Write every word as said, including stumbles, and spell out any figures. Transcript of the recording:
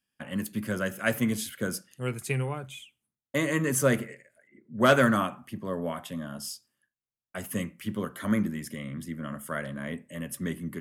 And it's because I, th- I think it's just because we're the team to watch. And, and it's like whether or not people are watching us, I think people are coming to these games even on a Friday night, and it's making good